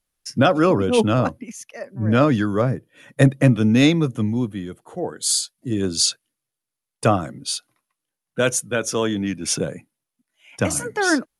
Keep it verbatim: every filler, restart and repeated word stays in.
Not real rich, no. Nobody's getting rich. No, you're right. And and the name of the movie, of course, is Dimes. That's that's all you need to say. Dimes. Isn't there an